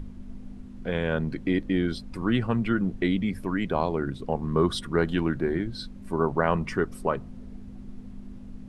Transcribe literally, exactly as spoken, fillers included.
and it is three hundred eighty-three dollars on most regular days for a round-trip flight.